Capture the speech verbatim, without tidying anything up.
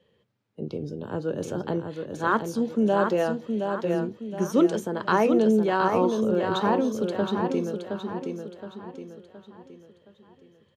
In dem Sinne. Also er ist ein also Ratsuchender, der, der, der gesund ist, seine eigenen ja auch äh, Entscheidungen zu treffen, indem er